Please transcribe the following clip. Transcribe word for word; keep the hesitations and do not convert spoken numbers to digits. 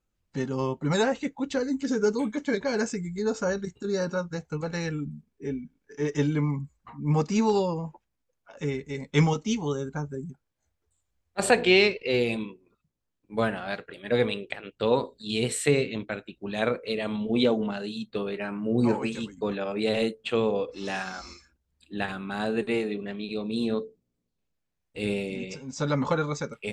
Pero primera vez que escucho a alguien que se tatuó un cacho de cabra, así que quiero saber la historia detrás de esto. ¿Cuál es el, el, el- el motivo eh, eh, emotivo detrás de ello? Pasa que, eh, bueno, a ver, primero que me encantó y ese en particular era muy ahumadito, era muy ¡Ay, qué rico, rico! lo había hecho la, la madre de un amigo mío. eh, Son son las mejores recetas.